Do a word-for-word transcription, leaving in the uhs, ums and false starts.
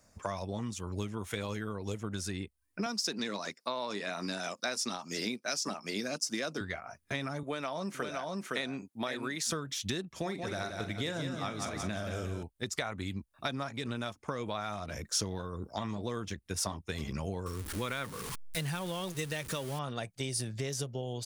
problems or liver failure or liver disease. And I'm sitting there like, oh yeah, no, that's not me. That's not me. That's the other guy. And I went on for went that. On for and that. my and research did point, point to that. that. But again, again I was I like, no, it's got to be, I'm not getting enough probiotics, or I'm allergic to something or whatever. And how long did that go on? Like these visible